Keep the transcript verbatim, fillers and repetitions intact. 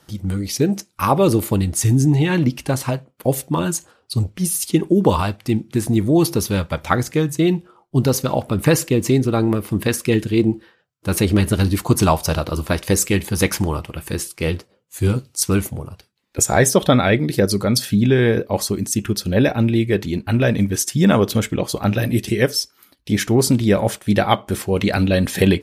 die möglich sind. Aber so von den Zinsen her liegt das halt oftmals so ein bisschen oberhalb dem, des Niveaus, das wir beim Tagesgeld sehen und das wir auch beim Festgeld sehen, solange wir vom Festgeld reden, das sag ich mal jetzt eine relativ kurze Laufzeit hat. Also vielleicht Festgeld für sechs Monate oder Festgeld für zwölf Monate. Das heißt doch dann eigentlich, also ganz viele, auch so institutionelle Anleger, die in Anleihen investieren, aber zum Beispiel auch so Anleihen-E T Fs, die stoßen die ja oft wieder ab, bevor die Anleihen fällig